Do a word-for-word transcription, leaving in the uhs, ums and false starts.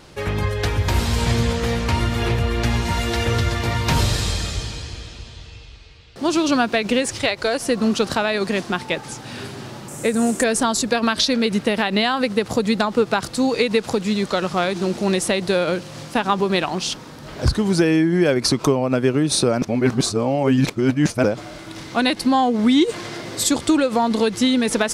Bonjour, je m'appelle Grace Kriakos et donc je travaille au Great Market. Et donc c'est un supermarché méditerranéen avec des produits d'un peu partout et des produits du Colruyt, donc on essaye de faire un beau mélange. Est-ce que vous avez eu avec ce coronavirus un bon du salaire? Honnêtement oui, surtout le vendredi, mais c'est parce